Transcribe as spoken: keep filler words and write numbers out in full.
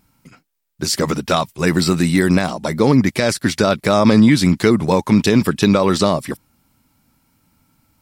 Discover the top flavors of the year now by going to Caskers dot com and using code welcome ten for ten dollars off your